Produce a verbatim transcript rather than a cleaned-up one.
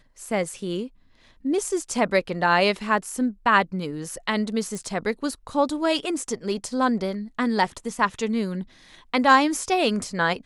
says he. "Missus Tebrick and I have had some bad news, and Missus Tebrick was called away instantly to London and left this afternoon, and I am staying tonight